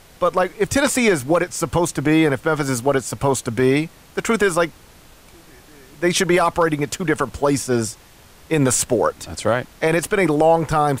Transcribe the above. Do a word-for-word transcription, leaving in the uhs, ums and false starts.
But, like, if Tennessee is what it's supposed to be and if Memphis is what it's supposed to be, the truth is, like, they should be operating at two different places in the sport. That's right. And it's been a long time